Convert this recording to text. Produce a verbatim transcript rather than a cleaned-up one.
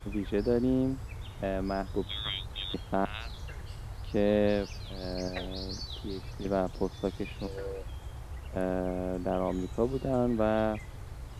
ویژه داریم محبوب هست که پی اچ دی و پستاکشون در آمریکا بودن و